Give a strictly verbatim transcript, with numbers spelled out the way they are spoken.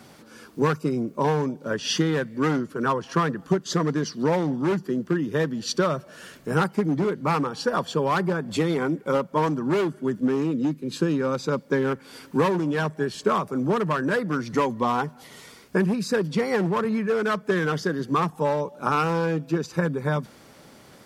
working on a shed roof, and I was trying to put some of this rolled roofing, pretty heavy stuff, and I couldn't do it by myself. So I got Jan up on the roof with me, and you can see us up there rolling out this stuff. And one of our neighbors drove by, and he said, "Jan, what are you doing up there?" And I said, "It's my fault. I just had to have